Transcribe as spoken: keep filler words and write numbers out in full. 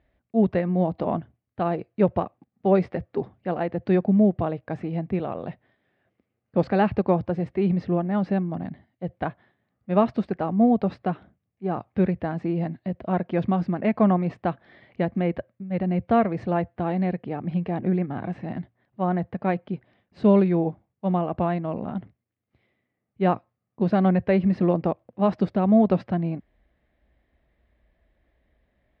uuteen muotoon tai jopa poistettu ja laitettu joku muu palikka siihen tilalle. Koska lähtökohtaisesti ihmisluonne on semmoinen, että me vastustetaan muutosta ja pyritään siihen, että arki olisi mahdollisimman ekonomista ja että meitä, meidän ei tarvitsisi laittaa energiaa mihinkään ylimääräiseen, vaan että kaikki soljuu omalla painollaan. Ja kun sanon, että ihmisluonto vastustaa muutosta, niin